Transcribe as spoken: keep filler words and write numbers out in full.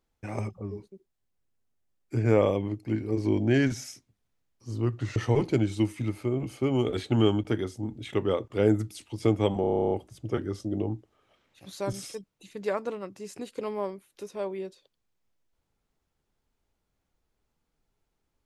Ja, also, ja, wirklich. Also, nee, es ist wirklich, ich schaue ja nicht so viele Fil Filme. Ich nehme ja Mittagessen. Ich glaube, ja, dreiundsiebzig Prozent haben auch das Mittagessen genommen. Ich muss sagen, ich Das, finde ich find die anderen, die es nicht genommen haben, total weird.